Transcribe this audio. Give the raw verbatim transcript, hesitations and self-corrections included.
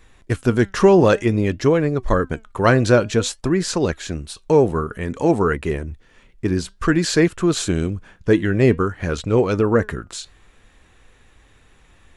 If the Victrola in the adjoining apartment grinds out just three selections over and over again, it is pretty safe to assume that your neighbor has no other records.